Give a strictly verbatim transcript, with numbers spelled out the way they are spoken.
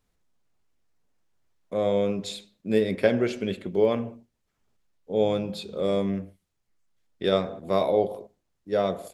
Und nee, in Cambridge bin ich geboren und ähm, ja, war auch ja,